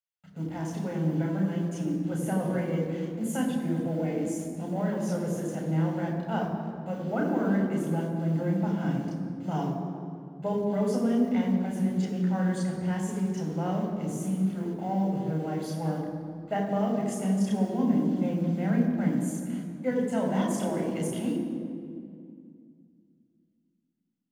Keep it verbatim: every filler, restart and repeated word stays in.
who passed away on November nineteenth, was celebrated in such beautiful ways. Memorial services have now wrapped up, but one word is left lingering behind: love. Both Rosalind and President Jimmy Carter's capacity to love is seen through all of their life's work. That love extends to a woman named Mary Prince. Here to tell that story is Kate.